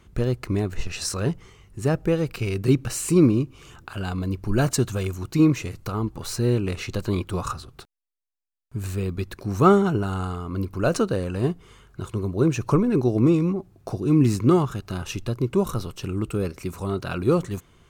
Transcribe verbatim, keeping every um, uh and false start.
פרק מאה ושש עשרה, זה הפרק די פסימי על המניפולציות והעיוותים שטראמפ עושה לשיטת הניתוח הזאת. ובתגובה למניפולציות האלה, אנחנו גם רואים שכל מיני גורמים קוראים לזנוח את השיטת ניתוח הזאת של עלות תועלת, לבחון את העלויות,